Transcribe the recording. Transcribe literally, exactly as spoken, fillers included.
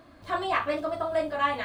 ถ้าไม่อยากเล่นก็ไม่ต้องเล่นก็ได้นะ